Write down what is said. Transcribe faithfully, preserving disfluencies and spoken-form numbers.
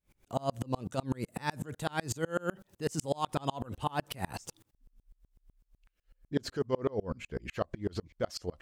of the Montgomery Advertiser. This is the Locked On Auburn podcast. It's Kubota Orange Day. Shop the year's best selection